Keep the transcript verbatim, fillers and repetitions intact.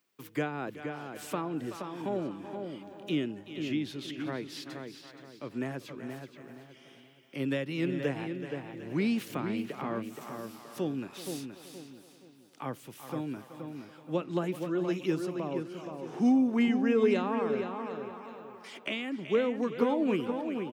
of God, God found his home in Jesus Christ of Nazareth. And that in that we find our fullness, our fulfillment, what life really is about, who we really are, and where we're going.